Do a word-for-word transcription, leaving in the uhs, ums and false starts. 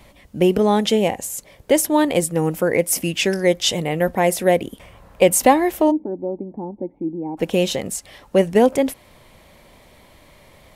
Babylon J S. This one is known for its feature-rich and enterprise-ready. It's powerful for building complex three D applications with built-in